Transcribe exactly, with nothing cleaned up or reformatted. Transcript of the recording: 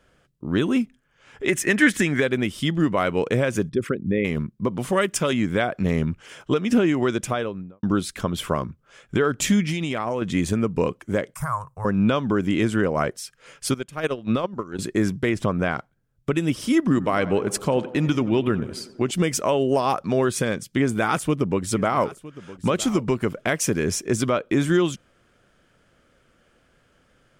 Really? It's interesting that in the Hebrew Bible, it has a different name. But before I tell you that name, let me tell you where the title Numbers comes from. There are two genealogies in the book that count or number the Israelites. So the title Numbers is based on that. But in the Hebrew Bible, it's called Into the Wilderness, which makes a lot more sense because that's what the book is about. Much of the book of Exodus is about Israel's